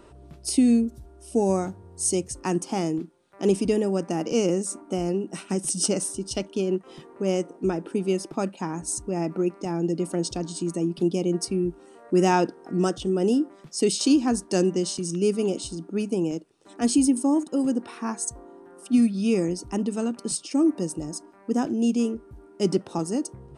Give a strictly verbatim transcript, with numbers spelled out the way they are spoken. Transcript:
two, four, six, and ten. And if you don't know what that is, then I suggest you check in with my previous podcasts where I break down the different strategies that you can get into without much money. So she has done this, she's living it, she's breathing it, and she's evolved over the past few years and developed a strong business without needing a deposit